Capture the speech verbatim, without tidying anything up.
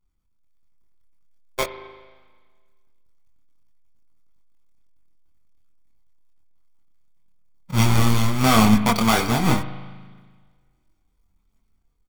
Hum, não, me conta mais uma.